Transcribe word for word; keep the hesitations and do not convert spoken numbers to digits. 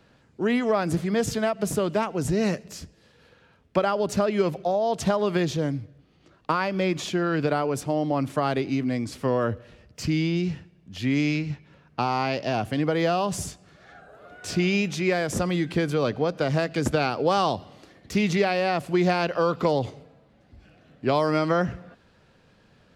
Reruns, if you missed an episode, that was it. But I will tell you, of all television, I made sure that I was home on Friday evenings for T G I F. Anybody else? T G I F. Some of you kids are like, what the heck is that? Well, T G I F, we had Urkel. Y'all remember?